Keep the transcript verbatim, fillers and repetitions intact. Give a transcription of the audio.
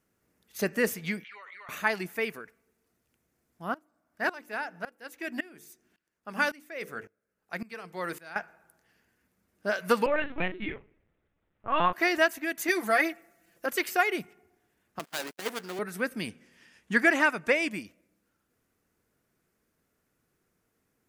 said this, you, you, are, you are highly favored. What? I like that. that. That's good news. I'm highly favored. I can get on board with that. Uh, the Lord is with you. Oh, okay, that's good too, right? That's exciting. I'm highly favored and the Lord is with me. You're going to have a baby.